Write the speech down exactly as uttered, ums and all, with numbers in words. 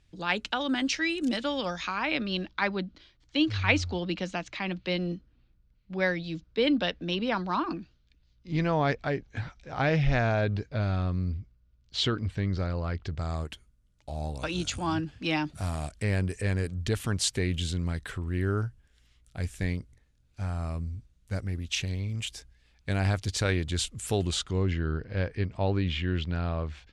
like elementary, middle, or high? I mean, I would think high school because that's kind of been where you've been, but maybe I'm wrong. You know, I I, I had um, certain things I liked about all of oh, each them. one, yeah. Uh, and and at different stages in my career, I think um, that maybe changed. And I have to tell you, just full disclosure, in all these years now of